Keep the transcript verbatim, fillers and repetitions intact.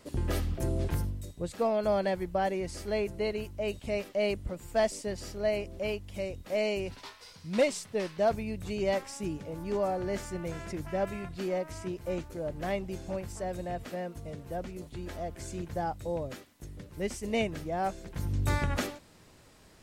What's going on, everybody? It's Slay Diddy, a k a. Professor Slay, a k a. Mister W G X C, and you are listening to W G X C Acre ninety point seven F M and W G X C dot org. Listen in, y'all.